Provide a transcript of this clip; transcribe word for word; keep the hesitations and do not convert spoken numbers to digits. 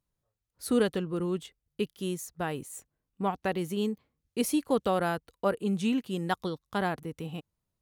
سورۃ البروج اکیس بایس معترضین اسی کو تورات اور انجیل کی نقل قرار دیتے ہیں۔